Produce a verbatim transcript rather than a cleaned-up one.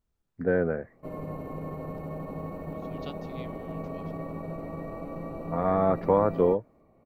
네네. 감자튀김 좋아하시나요? 아, 좋아하죠.